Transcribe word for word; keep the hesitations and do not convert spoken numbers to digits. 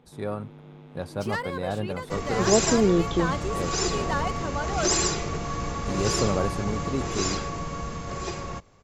de hacernos pelear entre nosotros. Y eso me parece muy triste.